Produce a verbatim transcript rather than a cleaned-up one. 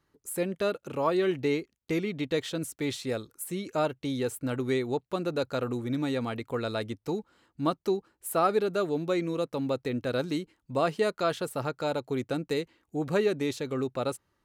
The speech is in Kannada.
ಸೆಂಟರ್ ರಾಯಲ್ ಡೇ ಟೆಲಿಡಿಟೆಕ್ಷನ್ ಸ್ಪೇಷಿಯಲ್ ಸಿಆರ್ಟಿಎಸ್ ನಡುವೆ ಒಪ್ಪಂದದ ಕರಡು ವಿನಿಮಯ ಮಾಡಿಕೊಳ್ಳಲಾಗಿತ್ತು ಮತ್ತು ಸಾವಿರದ ಒಂಬೈನೂರ ತೊಂಬತ್ತೆಂಟರಲ್ಲಿ ಬಾಹ್ಯಾಕಾಶ ಸಹಕಾರ ಕುರಿತಂತೆ ಉಭಯ ದೇಶಗಳು ಪರಸ್ಪರ